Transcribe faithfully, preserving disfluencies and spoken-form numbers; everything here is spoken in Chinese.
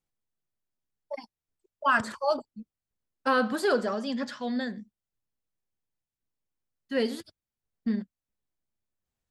哇，超级呃不是有嚼劲，它超嫩。对，就是嗯。